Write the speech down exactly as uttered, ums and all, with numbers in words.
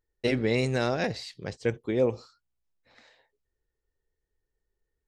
Bem, bem, não, é mais tranquilo.